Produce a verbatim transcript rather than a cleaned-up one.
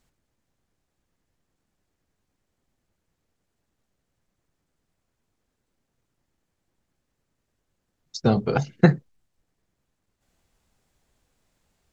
C'est un peu.